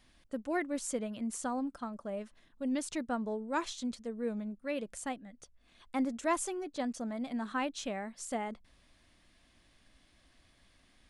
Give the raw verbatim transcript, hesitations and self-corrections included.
The board were sitting in solemn conclave when Mister Bumble rushed into the room in great excitement, and addressing the gentleman in the high chair, said,